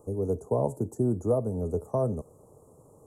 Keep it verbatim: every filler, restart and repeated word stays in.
with a twelve to two drubbing of the Cardinals.